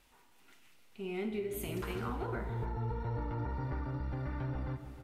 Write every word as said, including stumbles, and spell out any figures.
And do the same thing all over.